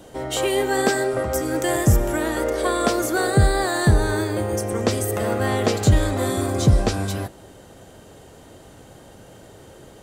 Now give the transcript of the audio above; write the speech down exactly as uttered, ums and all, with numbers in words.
She went to the Desperate Housewives from Discovery Channel.